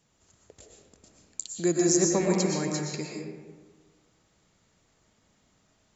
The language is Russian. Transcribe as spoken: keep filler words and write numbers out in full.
гдз по математике